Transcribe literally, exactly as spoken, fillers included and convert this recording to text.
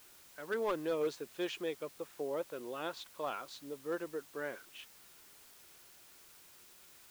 Everyone knows that fish make up the fourth and last class in the vertebrate branch.